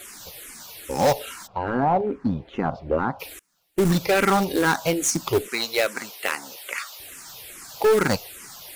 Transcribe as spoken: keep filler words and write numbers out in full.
y Charles Black publicaron la Enciclopedia Británica. Correcto.